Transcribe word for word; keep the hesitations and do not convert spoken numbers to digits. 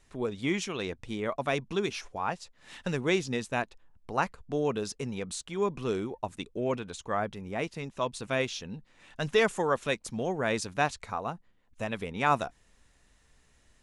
will usually appear of a bluish-white, and the reason is that black borders in the obscure blue of the order described in the eighteenth observation, and therefore reflects more rays of that colour than of any other.